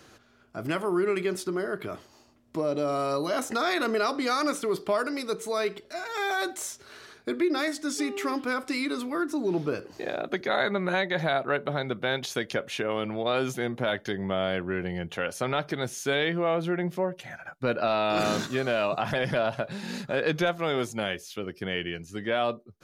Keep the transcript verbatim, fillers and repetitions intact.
I've never rooted against America. But uh, last night, I mean, I'll be honest, there was part of me that's like, eh, it's, it'd be nice to see Trump have to eat his words a little bit. Yeah, the guy in the MAGA hat right behind the bench they kept showing was impacting my rooting interest. I'm not going to say who I was rooting for, Canada. But, um, you know, I uh, it definitely was nice for the Canadians. The gal,